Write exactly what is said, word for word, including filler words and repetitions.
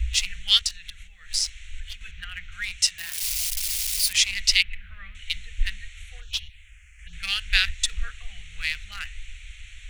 She had wanted a divorce, but he would not agree to that. So she had taken her own independent fortune and gone back to her own way of life.